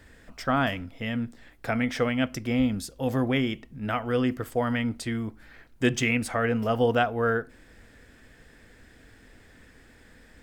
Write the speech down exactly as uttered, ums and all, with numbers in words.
trying, him coming, showing up to games, overweight, not really performing to the James Harden level that we're